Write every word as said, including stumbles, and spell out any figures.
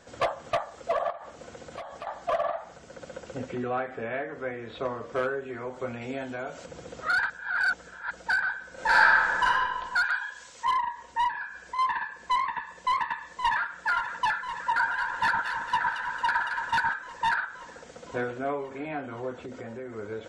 If you like the aggravated sort of purrs, you open the end up. There's no end to what you can do with this